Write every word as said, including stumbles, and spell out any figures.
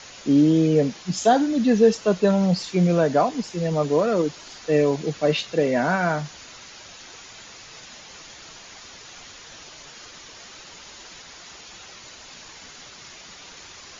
E sabe me dizer se tá tendo uns filmes legais no cinema agora? Ou, é, ou, ou vai estrear?